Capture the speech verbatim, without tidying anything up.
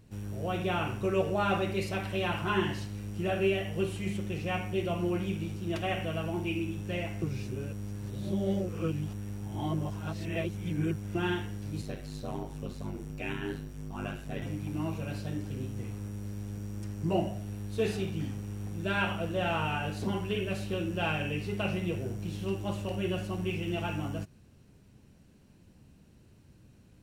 Royal, que le roi avait été sacré à Reims, qu'il avait reçu ce que j'ai appelé dans mon livre l'itinéraire de la Vendée militaire. Je sombre embrasse le fin dix-sept cent soixante-quinze, en la fête du dimanche de la Sainte Trinité. Bon, ceci dit, l'Assemblée nationale, les États généraux, qui se sont transformés d'Assemblée générale en